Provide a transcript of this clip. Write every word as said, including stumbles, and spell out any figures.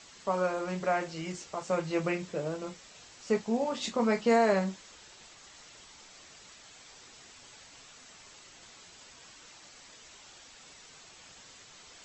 para lembrar disso, passar o dia brincando. Você curte? Como é que é?